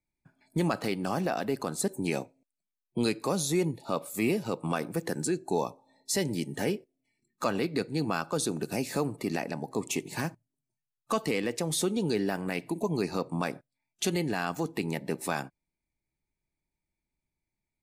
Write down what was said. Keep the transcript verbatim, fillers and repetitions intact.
Nhưng mà thầy nói là ở đây còn rất nhiều. Người có duyên, hợp vía, hợp mệnh với thần giữ của sẽ nhìn thấy. Còn lấy được nhưng mà có dùng được hay không thì lại là một câu chuyện khác. Có thể là trong số những người làng này cũng có người hợp mệnh, cho nên là vô tình nhặt được vàng.